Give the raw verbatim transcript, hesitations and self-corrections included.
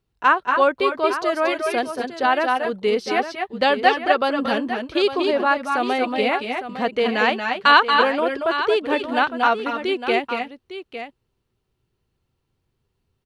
आ कोर्टिकोस्टेरॉइड सन उपचारक उद्देश्य दर्दक प्रबंधन, ठीक होयबाक समय के घटेनाइ आ व्रणोत्पत्ति घटना आवृत्ति के